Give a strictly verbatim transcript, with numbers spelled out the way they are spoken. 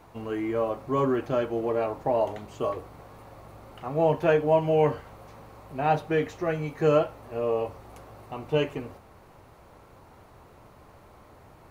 on the uh, rotary table without a problem. So I'm going to take one more nice big stringy cut. Uh, I'm taking